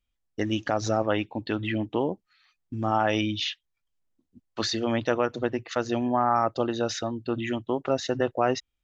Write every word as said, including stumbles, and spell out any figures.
ele casava aí com teu disjuntor, mas possivelmente agora tu vai ter que fazer uma atualização no teu disjuntor para se adequar a esse